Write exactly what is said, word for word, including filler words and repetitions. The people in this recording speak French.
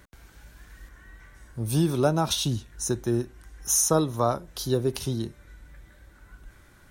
Vive l'anarchie! C'était Salvat qui avait crié.